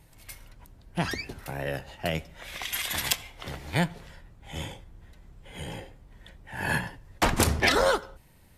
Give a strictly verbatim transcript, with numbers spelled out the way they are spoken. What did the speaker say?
Ja, hej. Hej. Ja.